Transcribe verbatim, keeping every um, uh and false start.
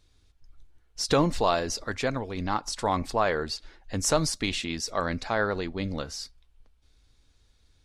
Stoneflies are generally not strong flyers, and some species are entirely wingless.